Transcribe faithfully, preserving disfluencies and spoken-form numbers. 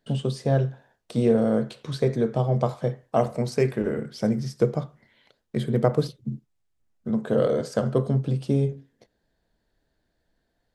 sociale qui, euh, qui pousse à être le parent parfait, alors qu'on sait que ça n'existe pas et ce n'est pas possible. Donc, euh, c'est un peu compliqué